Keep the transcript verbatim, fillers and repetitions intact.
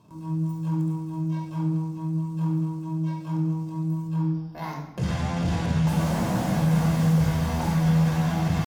Run.